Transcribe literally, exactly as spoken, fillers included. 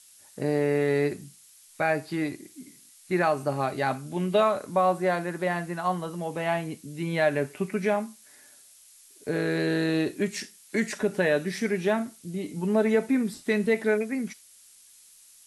Eee, belki biraz daha, yani bunda bazı yerleri beğendiğini anladım. O beğendiğin yerleri tutacağım. Eee üç üç kıtaya düşüreceğim. Bir, bunları yapayım, seni tekrar arayayım.